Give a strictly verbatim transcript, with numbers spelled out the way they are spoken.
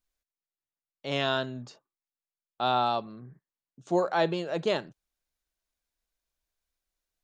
And um, for I mean, again,